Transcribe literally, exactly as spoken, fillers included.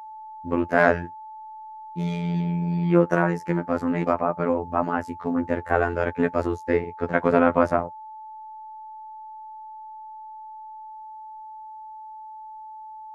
brutal. Y otra vez que me pasó mi papá, pero vamos así como intercalando a ver qué le pasó a usted, qué otra cosa le ha pasado.